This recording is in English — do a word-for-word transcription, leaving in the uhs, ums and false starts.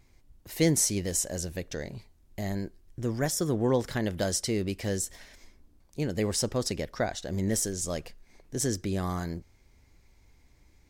Finn see this as a victory, and the rest of the world kind of does too, because, you know, they were supposed to get crushed. I mean, this is like, this is beyond